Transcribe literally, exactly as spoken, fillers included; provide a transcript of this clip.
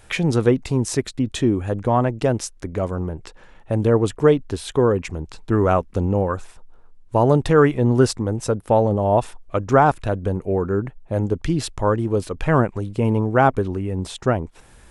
elections of eighteen sixty-two had gone against the government, and there was great discouragement throughout the North. Voluntary enlistments had fallen off, a draft had been ordered, and the peace party was apparently gaining rapidly in strength.